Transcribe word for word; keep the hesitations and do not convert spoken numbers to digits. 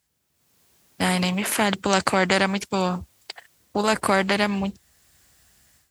Ai, nem me fale, pular corda era muito boa. Pula corda era muito.